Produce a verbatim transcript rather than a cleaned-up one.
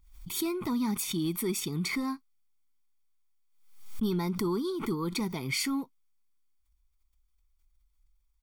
天都要骑自行车。你们读一读这本书。